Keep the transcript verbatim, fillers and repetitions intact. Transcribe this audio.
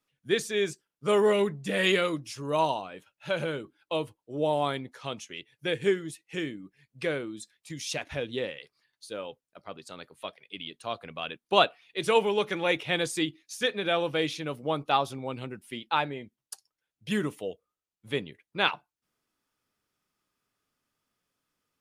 This is the Rodeo Drive, ho-ho, of wine country. The who's who goes to Chapelier. So I probably sound like a fucking idiot talking about it, but it's overlooking Lake Hennessy, sitting at elevation of one thousand one hundred feet. I mean, beautiful vineyard. Now,